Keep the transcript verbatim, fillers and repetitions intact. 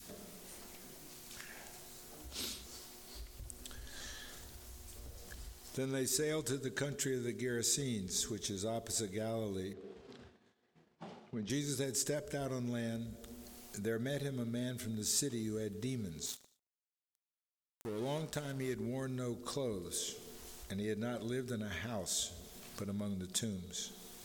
Then they sailed to the country of the Gerasenes, which is opposite Galilee. When Jesus had stepped out on land, there met him a man from the city who had demons. For a long time he had worn no clothes, and he had not lived in a house, but among the tombs.